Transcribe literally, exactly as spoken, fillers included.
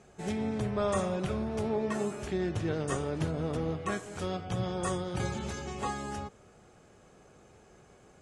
मालूम के जाना है कहाँ